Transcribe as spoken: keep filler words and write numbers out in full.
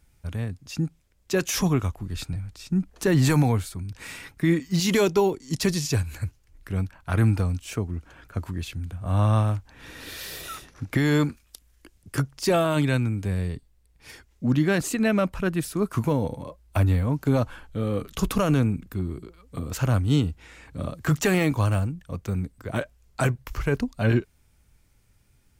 진짜 추억을 갖고 계시네요. 진짜 잊어먹을 수 없는, 그 잊으려도 잊혀지지 않는 그런 아름다운 추억을 갖고 계십니다. 아, 그 극장이라는데 우리가 시네마 파라디소가 그거 아니에요. 그가 어, 토토라는 그 어, 사람이 어, 극장에 관한 어떤 그 알, 알프레도 알